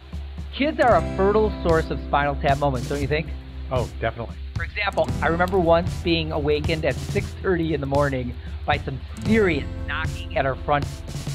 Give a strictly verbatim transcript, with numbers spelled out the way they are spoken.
Kids are a fertile source of Spinal Tap moments, don't you think? Oh, definitely. For example, I remember once being awakened at six thirty in the morning by some serious knocking at our front